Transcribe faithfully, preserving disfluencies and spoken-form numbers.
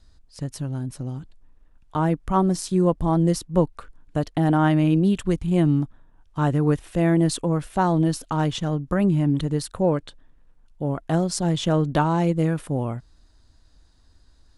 said Sir Launcelot, I promise you upon this book that an I may meet with him, either with fairness or foulness, I shall bring him to this court, or else I shall die therefore.